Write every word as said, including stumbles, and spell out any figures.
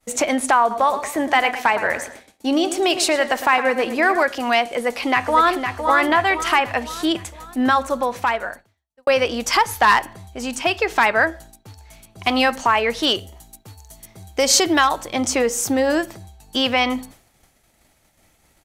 to install bulk synthetic fibers. You need to make sure that the fiber that you're working with is a Kinecolon or another type of heat meltable fiber. The way that you test that is you take your fiber and you apply your heat. This should melt into a smooth, even